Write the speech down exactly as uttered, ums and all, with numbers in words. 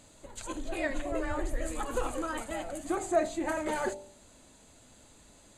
Just says she had an hour.